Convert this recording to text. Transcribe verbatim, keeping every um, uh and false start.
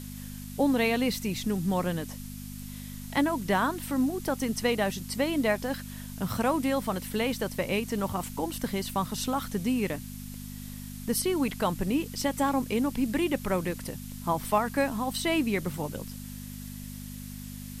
Onrealistisch noemt Morren het. En ook Daan vermoedt dat in tweeduizend tweeëndertig een groot deel van het vlees dat we eten nog afkomstig is van geslachte dieren. De Seaweed Company zet daarom in op hybride producten, half varken, half zeewier bijvoorbeeld.